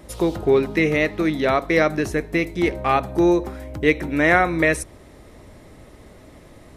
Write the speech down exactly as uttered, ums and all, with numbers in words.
इसको खोलते हैं तो यहाँ पे आप देख सकते हैं कि आपको एक नया मैसेज